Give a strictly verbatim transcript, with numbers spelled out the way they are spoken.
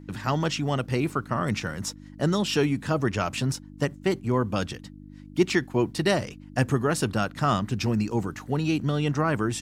of how much you want to pay for car insurance, and they'll show you coverage options that fit your budget. Get your quote today at Progressive dot com to join the over twenty-eight million drivers